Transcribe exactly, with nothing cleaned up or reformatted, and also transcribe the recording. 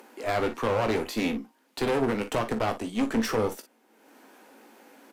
Avid Pro Audio team. Today we're going to talk about the U-Control